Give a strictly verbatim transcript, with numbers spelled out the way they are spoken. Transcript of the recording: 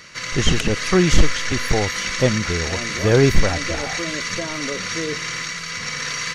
This is a three sixty-fourths end drill, very fragile.